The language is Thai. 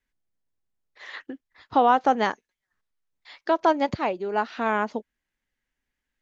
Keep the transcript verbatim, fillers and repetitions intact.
เพราะว่าตอนเนี้ยก็ตอนเนี้ยถ่ายดูราคาทุก